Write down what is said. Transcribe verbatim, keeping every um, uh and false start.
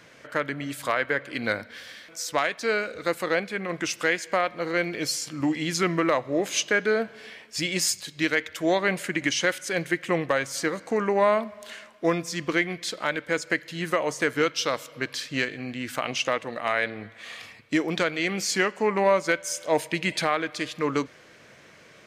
Akademie Freiberg inne. Zweite Referentin und Gesprächspartnerin ist Luise Müller-Hofstede. Sie ist Direktorin für die Geschäftsentwicklung bei Circolor und sie bringt eine Perspektive aus der Wirtschaft mit hier in die Veranstaltung ein. Ihr Unternehmen Circolor setzt auf digitale Technologie